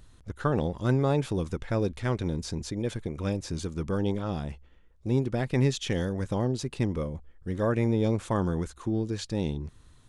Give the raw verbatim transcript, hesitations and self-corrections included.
The colonel, unmindful of the pallid countenance and significant glances of the burning eye, leaned back in his chair with arms akimbo, regarding the young farmer with cool disdain.